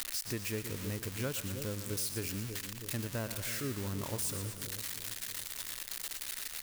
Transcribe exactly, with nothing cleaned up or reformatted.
Did Jacob make a judgment of this vision, and that a shrewd one also?